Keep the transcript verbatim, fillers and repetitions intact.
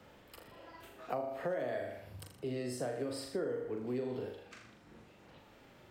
Our prayer is that your Spirit would wield it.